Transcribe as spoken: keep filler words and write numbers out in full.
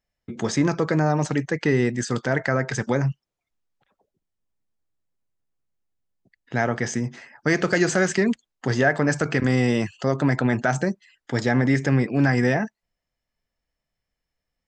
Pues sí, no toca nada más ahorita que disfrutar cada que se pueda. Claro que sí. Oye, tocayo, ¿sabes qué? Pues ya con esto que me, todo que me comentaste, pues ya me diste mi- una idea.